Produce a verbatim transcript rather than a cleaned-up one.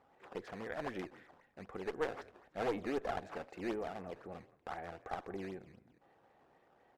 take some of your energy and put it at risk. And what you do with that is up to you. I don't know if you want to buy a property and